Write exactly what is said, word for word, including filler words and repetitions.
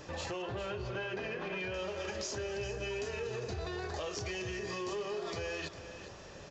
Çok özledim yarim seni, az gelin